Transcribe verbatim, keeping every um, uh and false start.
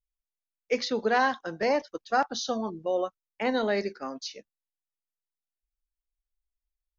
Ik soe graach in bêd foar twa persoanen wolle en in ledikântsje.